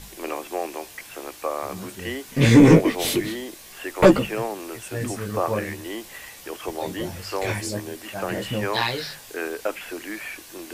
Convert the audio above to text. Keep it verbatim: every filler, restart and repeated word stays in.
Malheureusement, donc, ça n'a pas abouti. Aujourd'hui, ces conditions ne se trouvent pas réunies, et autrement dit, sans une disparition euh, absolue